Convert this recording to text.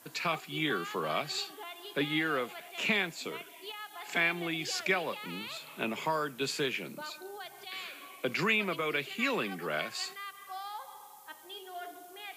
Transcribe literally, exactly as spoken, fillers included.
A tough year for us, a year of cancer, family skeletons, and hard decisions. A dream about a healing dress